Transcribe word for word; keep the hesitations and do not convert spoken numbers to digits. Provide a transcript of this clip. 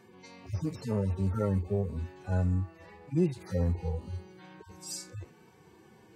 Technology is very important. Um, music is very important. It's